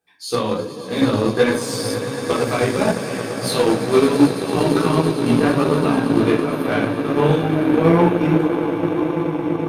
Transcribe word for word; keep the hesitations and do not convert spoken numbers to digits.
So, you know, that's kakaiba. So will how come in that would it affect the whole world in